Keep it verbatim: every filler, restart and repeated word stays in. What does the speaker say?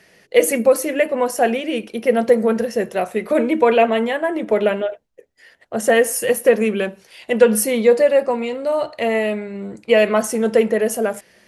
Es imposible como salir y, y que no te encuentres el tráfico, ni por la mañana ni por la noche. O sea, es, es terrible. Entonces, sí, yo te recomiendo, em, y además si no te interesa la